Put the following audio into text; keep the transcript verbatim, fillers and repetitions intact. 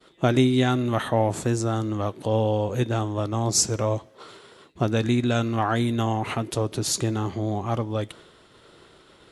وليا وحافظا وقائدا وناصرا ودليلا وعينا حتى تسكنه أرضك